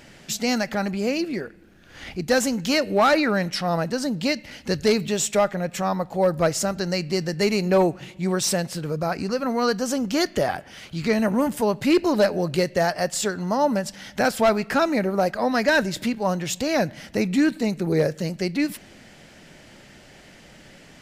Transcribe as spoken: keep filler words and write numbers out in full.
understand that kind of behavior. It doesn't get why you're in trauma. It doesn't get that they've just struck on a trauma chord by something they did that they didn't know you were sensitive about. You live in a world that doesn't get that. You get in a room full of people that will get that at certain moments. That's why we come here to be like, oh my God, these people understand. They do think the way I think. They do